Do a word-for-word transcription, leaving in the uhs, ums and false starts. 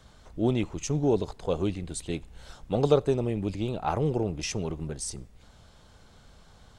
Үүнийг хүчингүй болгох тухай хуулийн төслийг Монгол Ардын намын бүлгийн арван гурван гишүүн өргөн барьсан юм.